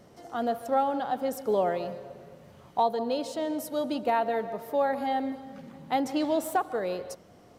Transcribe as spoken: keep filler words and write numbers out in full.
on the throne of his glory. All the nations will be gathered before him, and he will separate